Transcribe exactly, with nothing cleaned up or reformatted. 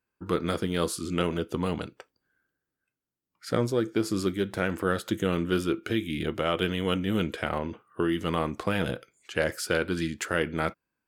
but nothing else is known at the moment. Sounds like this is a good time for us to go and visit Piggy about anyone new in town, or even on planet, Jack said as he tried not